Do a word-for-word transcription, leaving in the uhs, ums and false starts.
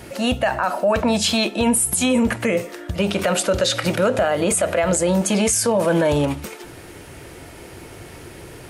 Какие-то охотничьи инстинкты. Рики там что-то шкребет, а Алиса прям заинтересована им.